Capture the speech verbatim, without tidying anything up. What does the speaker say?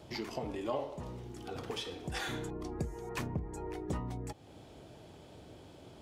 Je vais prendre l'élan. À la prochaine.